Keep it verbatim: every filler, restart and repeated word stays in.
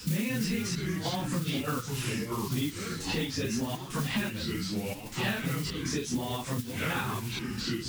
Man takes its law from the earth. The earth takes its law from heaven. Heaven takes its law from the cow.